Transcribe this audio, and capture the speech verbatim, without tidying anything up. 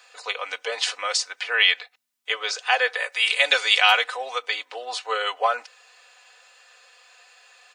on the bench for most of the period. It was added at the end of the article that the Bulls were one